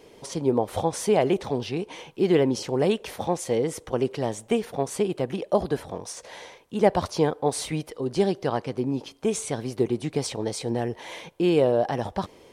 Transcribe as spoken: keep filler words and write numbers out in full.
Enseignement français à l'étranger et de la mission laïque française pour les classes des Français établis hors de France. Il appartient ensuite au directeur académique des services de l'éducation nationale et euh, à leur parcours.